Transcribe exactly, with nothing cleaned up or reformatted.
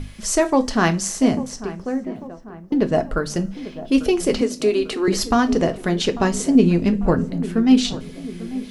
several times since declared himself a friend of that person, he thinks it his duty to respond to that friendship by sending you important information.